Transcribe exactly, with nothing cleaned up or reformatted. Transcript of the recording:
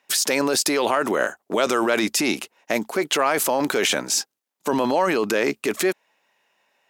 stainless steel hardware, weather-ready teak, and quick-dry foam cushions. For Memorial Day, get fifty